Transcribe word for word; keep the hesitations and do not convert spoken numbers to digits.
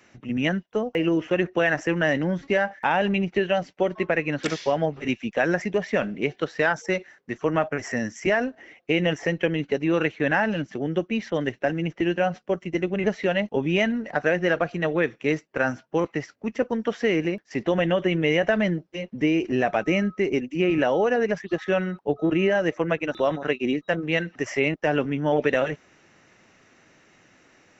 cumplimiento y los usuarios puedan hacer una denuncia al Ministerio de Transporte para que nosotros podamos verificar la situación. Y esto se hace de forma presencial en el Centro Administrativo Regional, en el segundo piso, donde está el Ministerio de Transporte y Telecomunicaciones, o bien a través de la página web que es transporte escucha punto c l, se tome nota inmediatamente de la patente, el día y la hora de la situación ocurrida, de forma que nos podamos requerir también antecedentes a los mismos operadores